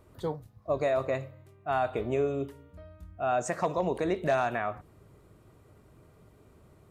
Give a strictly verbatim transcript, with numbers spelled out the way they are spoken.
chung. Ok ok. À, kiểu như à, sẽ không có một cái leader nào